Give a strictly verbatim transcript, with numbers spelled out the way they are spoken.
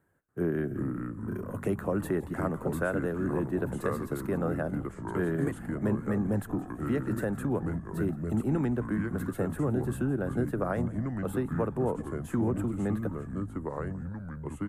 Øh, og kan ikke holde til, at de har nogle koncerter derude. Det er da fantastisk, der sker noget her. Øh, men, men man skulle virkelig tage en tur til en endnu mindre by. Man skal tage en tur ned til Sydjylland, ned til Vejen, og se, hvor der bor syv til otte tusind mennesker. Ned til Vejen, og se,